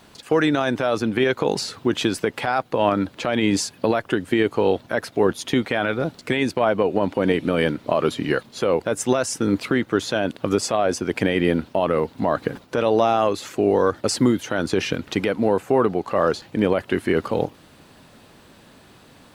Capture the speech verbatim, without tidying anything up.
forty-nine thousand vehicles, which is the cap on Chinese electric vehicle exports to Canada. Canadians buy about one point eight million autos a year. So that's less than three percent of the size of the Canadian auto market. That allows for a smooth transition to get more affordable cars in the electric vehicle.